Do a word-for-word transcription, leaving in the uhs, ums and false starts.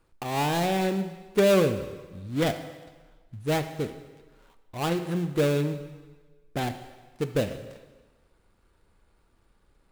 I am going, yes, that's it. I am going back to bed.